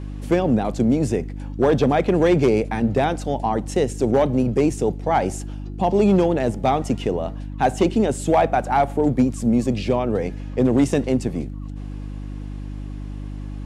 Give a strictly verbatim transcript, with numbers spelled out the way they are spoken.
Film now to music, where Jamaican reggae and dancehall artist Rodney Basil Price, popularly known as Bounty Killer, has taken a swipe at Afrobeats music genre in a recent interview.